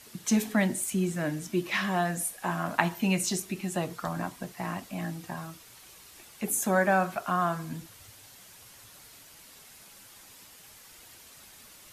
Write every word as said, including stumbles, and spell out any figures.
different seasons because uh, I think it's just because I've grown up with that, and uh, it's sort of um,